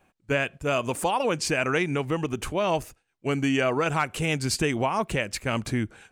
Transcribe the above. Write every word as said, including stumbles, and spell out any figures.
that uh, the following Saturday, November the twelfth, when the uh, Red Hot Kansas State Wildcats come to